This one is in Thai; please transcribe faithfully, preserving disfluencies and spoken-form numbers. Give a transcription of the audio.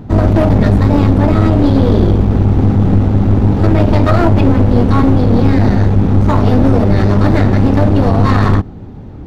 มาคุยกับนักแสดงก็ได้ดิทำไมแกต้องเอาเป็นวันนี้ตอนนี้อ่ะของอย่างอื่นนะเราก็หามาให้ต้องเยอะอ่ะ